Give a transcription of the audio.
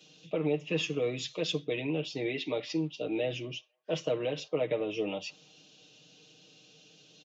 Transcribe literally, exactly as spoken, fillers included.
permet fer sorolls que superin els nivells màxims admesos establerts per a cada zona.